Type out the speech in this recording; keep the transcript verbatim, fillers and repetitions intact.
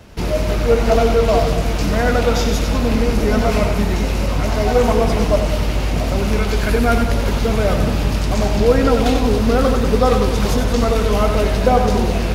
ಕಲಾವಿದಲ್ಲ ಮೇಳದ ಶಿಸ್ತನ್ನು ಮೀರಿ ಎಲ್ಲ ಮಾಡ್ತಿದ್ದೀವಿ ಅಂತ ಅವೇ ಮಲ್ಲ ಸ್ವಲ್ಪ ನಮಗೆ ಕಡಿಮೆ ಆಗಿತ್ತು ಯಾರು ನಮ್ಮ ಕೋಯಿನ ಊರು ಮೇಳದ ಉದಾಹರಣೆ ಸಶಸ್ತ್ರ ಮೇಳದಲ್ಲಿ ಆಟ ಇದ್ದಾಗಲೂ